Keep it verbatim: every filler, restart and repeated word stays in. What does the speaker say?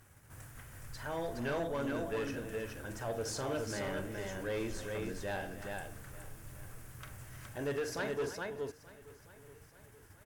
Tell no one the vision until the Son of Man is raised from the dead. And the disciples